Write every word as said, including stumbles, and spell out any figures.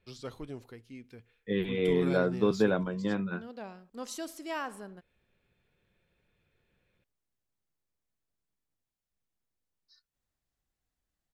Уже заходим в какие-то Eh, las культуральные dos de la особенности. mañana. Ну да. Но все связано.